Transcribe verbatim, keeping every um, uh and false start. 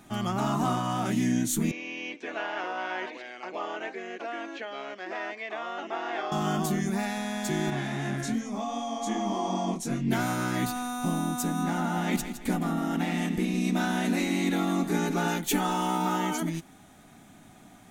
Ah, you sweet delight. When I want a good luck charm hanging on my arm to have, to have, to hold, to hold tonight, hold tonight. Come on and be my little good luck charm, my sweet.